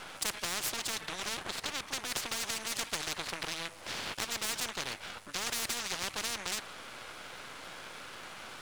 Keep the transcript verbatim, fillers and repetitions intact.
जो पास है चाहे दूर है उसको भी अपने बीट सुनाई देंगे जो पहले को सुन रही है। अब इमेजिन करें दो रेडियो यहाँ पर है, मैं